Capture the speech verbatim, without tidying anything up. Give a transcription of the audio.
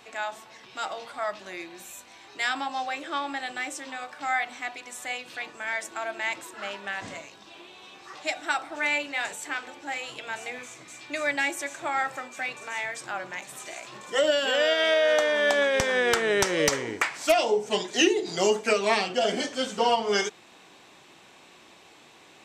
Take off my old car blues. Now I'm on my way home in a nicer newer car and happy to say Frank Myers Automax made my day. Hip hop hooray, now it's time to play in my new, newer, nicer car from Frank Myers Automax today. Yay! So, from Eaton, North Carolina, you gotta hit this gong with it.